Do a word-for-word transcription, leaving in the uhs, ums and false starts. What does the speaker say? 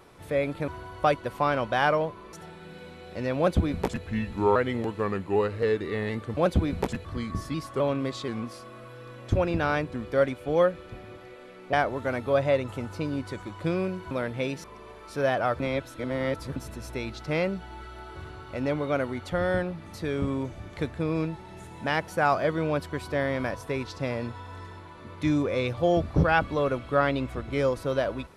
Fang can fight the final battle. And then once we keep grinding, we're gonna go ahead and once we complete Seastone missions twenty-nine through thirty-four, that we're gonna go ahead and continue to Cocoon, learn haste, so that our Knap's returns to stage ten. And then we're gonna return to Cocoon, max out everyone's Crystarium at stage ten, do a whole crap load of grinding for Gil so that we